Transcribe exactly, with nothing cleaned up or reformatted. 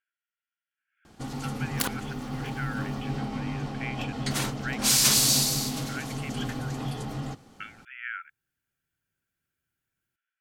Many of us have pushed our ingenuity and patience to the brink, trying to keep squirrels out of the attic.